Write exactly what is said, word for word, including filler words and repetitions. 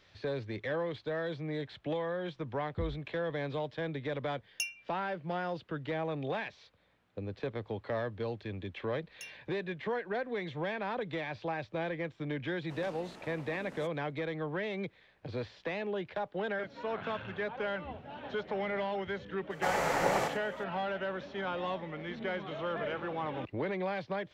Says the Aerostars and the Explorers, the Broncos and Caravans all tend to get about five miles per gallon less than the typical car built in Detroit. The Detroit Red Wings ran out of gas last night against the New Jersey Devils. Ken Danico now getting a ring as a Stanley Cup winner. It's so tough to get there and just to win it all with this group of guys. The most character and heart I've ever seen. I love them, and these guys deserve it, every one of them. Winning last night